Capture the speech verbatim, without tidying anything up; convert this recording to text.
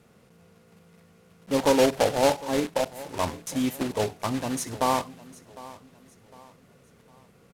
有個老婆婆喺薄扶林置富道等緊小巴